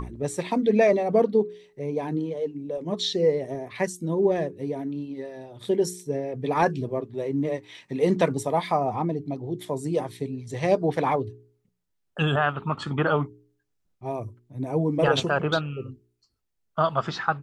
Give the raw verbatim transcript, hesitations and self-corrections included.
يعني بس الحمد لله يعني أنا برضه آآ يعني الماتش آآ حاسس إن هو يعني خلص بالعدل برضه، لإن الإنتر بصراحة عملت مجهود فظيع في الذهاب وفي العودة. لعبت ماتش كبير قوي. آه، أنا أول مرّة يعني أشوف ماتش تقريبا. كده. اه ما فيش حد